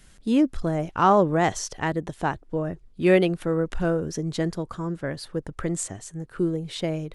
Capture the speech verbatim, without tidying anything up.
You play, I'll rest, added the fat boy, yearning for repose and gentle converse with the princess in the cooling shade.